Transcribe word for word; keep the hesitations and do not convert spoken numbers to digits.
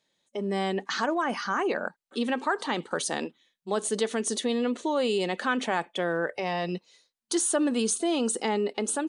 And then how do I hire even a part-time person? What's the difference between an employee and a contractor and just some of these things? And, and some